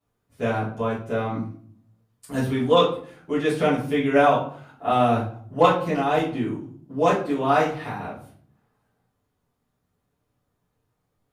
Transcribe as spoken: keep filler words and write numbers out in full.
that. But um, as we look, we're just trying to figure out, uh, what can I do? What do I have